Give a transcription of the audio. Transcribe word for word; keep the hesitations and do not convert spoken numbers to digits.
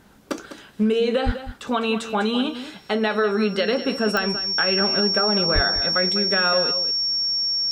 mid twenty twenty and never redid it because I'm I don't really go anywhere. If I do go,